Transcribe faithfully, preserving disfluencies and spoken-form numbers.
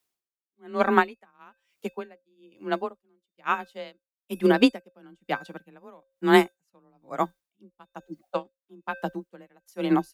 una normalità che è quella di un lavoro che non ci piace e di una vita che poi non ci piace, perché il lavoro non è solo lavoro, impatta tutto, impatta tutto, le relazioni, il nostro